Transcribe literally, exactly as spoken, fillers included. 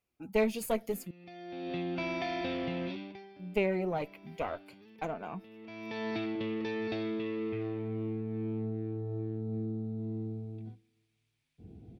there's just like this very like dark, I don't know.